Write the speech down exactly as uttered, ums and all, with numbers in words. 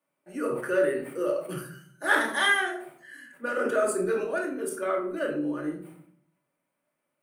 You're cutting up. Mello Johnson, good morning, Miss Carter. Good morning.